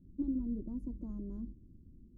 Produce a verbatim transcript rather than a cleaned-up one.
มันวันหยุดราชการนะ